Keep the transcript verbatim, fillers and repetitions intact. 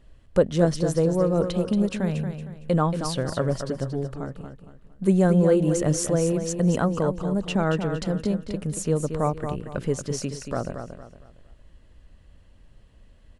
But just as they were about taking the train, an officer arrested the whole party. The young ladies as slaves, and the uncle upon the charge of attempting to conceal the property of his deceased brother.